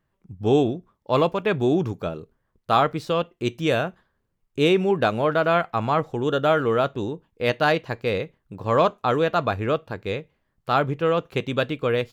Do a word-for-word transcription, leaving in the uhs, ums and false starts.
বৌ অলপতে বৌও ঢুকাল তাৰ পিছত এতিয়া এই মোৰ ডাঙৰ দাদাৰ আমাৰ সৰু দাদাৰ ল'ৰাটো এটাই থাকে ঘৰত আৰু এটা বাহিৰত থাকে তাৰ ভিতৰত খেতি-বাতি কৰে